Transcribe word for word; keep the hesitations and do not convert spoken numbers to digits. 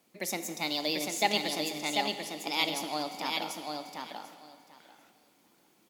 percent Centennial. They're using seventy percent Centennial and adding some oil to top it off.